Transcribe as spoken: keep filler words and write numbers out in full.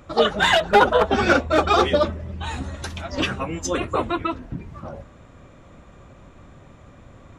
강조 입상.